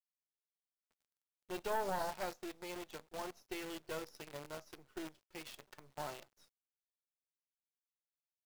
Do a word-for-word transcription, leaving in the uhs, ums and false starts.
Nadolol has the advantage of once daily dosing and thus improves patient compliance.